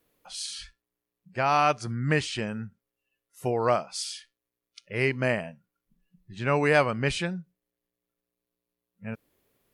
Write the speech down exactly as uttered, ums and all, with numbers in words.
God's mission for us. Amen. Did you know we have a mission?